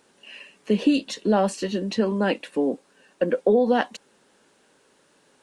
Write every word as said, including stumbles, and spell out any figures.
The heat lasted until nightfall, and all that